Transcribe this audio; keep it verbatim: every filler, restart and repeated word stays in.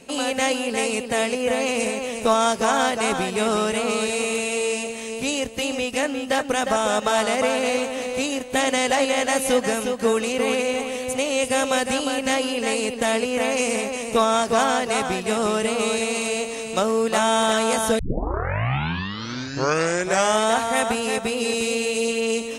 മദീനയിലെ തളിരേ ത്വാഹ നബിയോരേ കീർത്തി മികந்த പ്രഭാമലരേ കീർത്തനലയന സുഖം കുളിരേ സ്നേഹ മദീനയിലെ തളിരേ ത്വാഹ നബിയോരേ മൗലായ അലാ ഹബീബി